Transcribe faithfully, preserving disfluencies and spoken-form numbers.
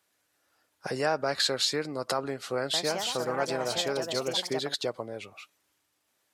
Allà va exercir notable influència sobre una generació de joves físics japonesos.